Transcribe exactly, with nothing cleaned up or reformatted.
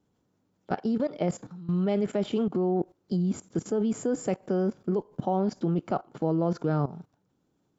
But even as manufacturing growth eased, the services sector looked poised to make up for lost ground